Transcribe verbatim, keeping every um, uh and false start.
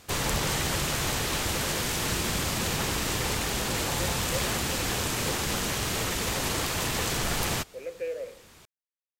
ولا انت ايه رايك؟